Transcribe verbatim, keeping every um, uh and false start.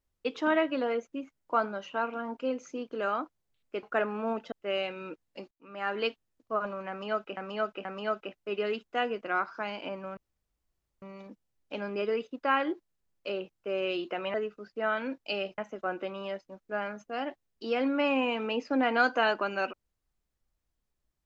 De hecho, ahora que lo decís, cuando yo arranqué el ciclo, que buscar mucho, te, me hablé con un amigo que es amigo que es amigo que es periodista, que trabaja en un en un diario digital, este, y también la difusión, eh, hace contenidos influencer, y él me, me hizo una nota cuando